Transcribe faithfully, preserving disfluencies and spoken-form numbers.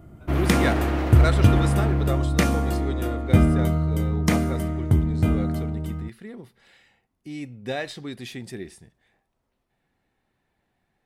Друзья, хорошо, что вы с нами, потому что, напомню, сегодня в гостях у подкаста «Культурный злой» актер Никита Ефремов. И дальше будет еще интереснее.